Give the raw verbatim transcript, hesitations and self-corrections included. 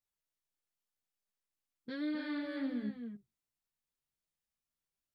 うーん。